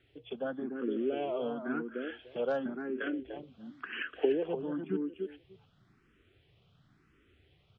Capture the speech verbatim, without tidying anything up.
چې دا د الله او د سره خو یې